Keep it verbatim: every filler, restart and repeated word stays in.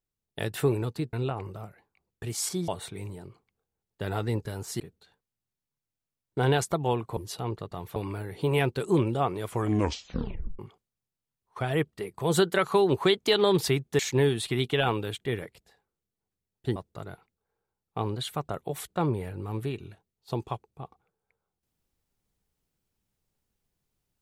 Jag är tvungen att titta den landar. Precis baslinjen. Den hade inte ens sitt. När nästa boll kom samt att han kommer hinner jag inte undan. Jag får en nästa. Skärp dig. Koncentration. Skit genom sitter nu, skriker Anders direkt. Fattade. Anders fattar ofta mer än man vill. Som pappa.